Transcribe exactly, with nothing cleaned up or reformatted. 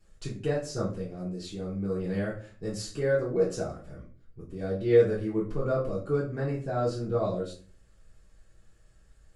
to get something on this young millionaire, then scare the wits out of him with the idea that he would put up a good many thousand dollars